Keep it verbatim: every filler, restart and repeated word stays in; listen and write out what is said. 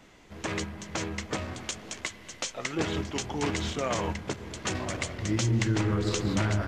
And listen to good sound. A dangerous man.